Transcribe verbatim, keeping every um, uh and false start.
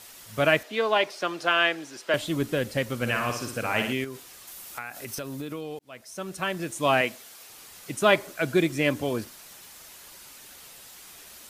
But I feel like sometimes, especially with the type of analysis that I do, uh, it's a little like sometimes it's like it's like a good example is